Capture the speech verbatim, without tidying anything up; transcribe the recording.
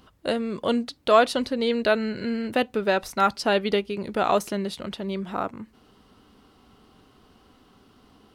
ähm, und deutsche Unternehmen dann einen Wettbewerbsnachteil wieder gegenüber ausländischen Unternehmen haben.